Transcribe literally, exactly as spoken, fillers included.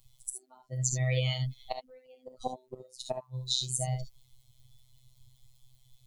Some muffins, Marianne, and bring in the cold roast fowl, she said.